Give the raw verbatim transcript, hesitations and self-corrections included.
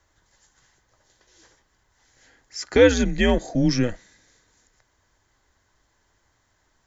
с каждым днем хуже